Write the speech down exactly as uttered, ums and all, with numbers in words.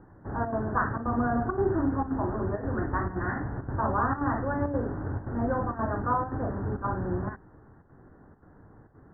จากคำประเมินก็มีคำชมของหนูเยอะอยู่เหมือนกันนะแต่ว่าด้วยนโยบายแล้วก็เศรษฐกิจตอนนี้